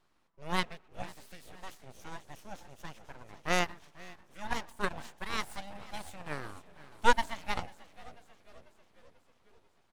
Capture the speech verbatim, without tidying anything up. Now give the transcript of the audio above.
no âmbito do exercício das funções, das suas funções parlamentares, violando de forma expressa e intencional todas as garantias.